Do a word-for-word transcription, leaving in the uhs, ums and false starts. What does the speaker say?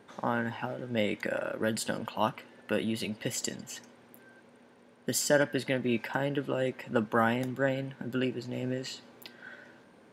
on how to make a redstone clock, but using pistons. This setup is going to be kind of like the Brian Brain, I believe his name is.